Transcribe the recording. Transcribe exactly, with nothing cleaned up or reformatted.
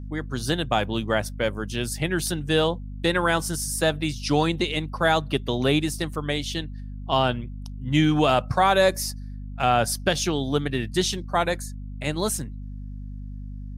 We are presented by Bluegrass Beverages. Hendersonville, been around since the seventies. Join the in crowd. Get the latest information on new uh, products, uh, special limited edition products. And listen,